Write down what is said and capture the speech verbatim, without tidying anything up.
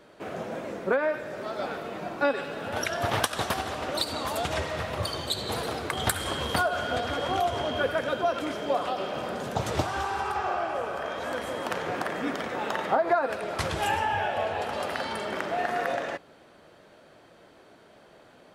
Prêt? Allez. On t'attaque à toi, touche-toi. Engage.